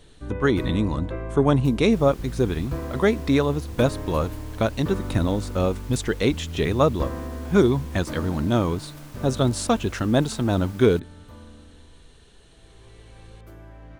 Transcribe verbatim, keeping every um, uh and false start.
the breed in England, for when he gave up exhibiting, a great deal of his best blood got into the kennels of Mister H J Ludlow, who, as everyone knows, has done such a tremendous amount of good